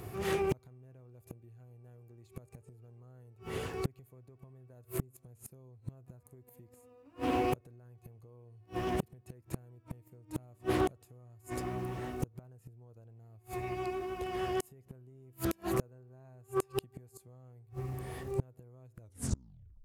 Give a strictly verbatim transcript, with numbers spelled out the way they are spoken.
Like a metal left behind, now English podcast is my mind. Looking for dopamine that fits my soul, not that quick fix, but the line can go. It may take time, it may feel tough, but trust that balance is more than enough. Take the lift, that the last, keep you strong, not the rush that